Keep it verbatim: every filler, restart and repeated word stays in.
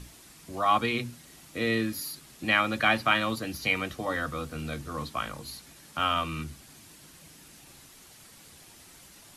Robbie is now in the guys' finals, and Sam and Tori are both in the girls' finals. Um,